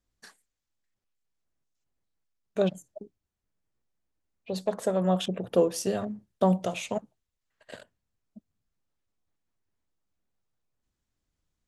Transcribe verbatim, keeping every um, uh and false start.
Ben, j'espère que ça va marcher pour toi aussi, hein, dans ta chambre.